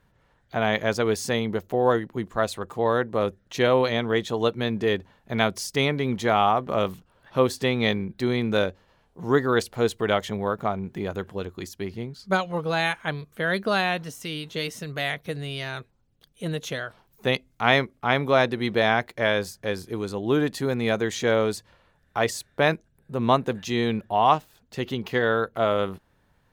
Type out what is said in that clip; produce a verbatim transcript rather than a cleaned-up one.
And I, as I was saying before we press record, both Joe and Rachel Lippman did an outstanding job of hosting and doing the rigorous post-production work on the other Politically Speakings. But we're glad. I'm very glad to see Jason back in the uh, in the chair. Thank, I'm I'm glad to be back. As as it was alluded to in the other shows, I spent the month of June off taking care of